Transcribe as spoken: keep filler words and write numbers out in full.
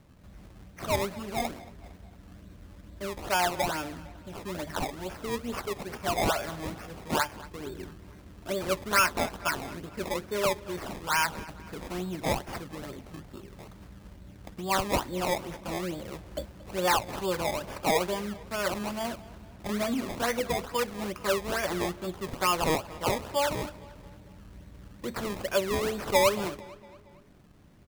But as he went inside, um, he seen his head. We'll see if he sticks his head out and wants this last food. And if not, that's fine, because I feel like this last to when he wants to really confused. One want to know what he's going to do, without sort of stalled him for a minute. And then he started to go towards the Clover, and I think he saw the whole cell phone, which is a really showing